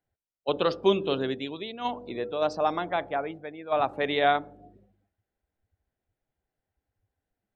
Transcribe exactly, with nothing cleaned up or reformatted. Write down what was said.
Otros puntos de Vitigudino y de toda Salamanca que habéis venido a la feria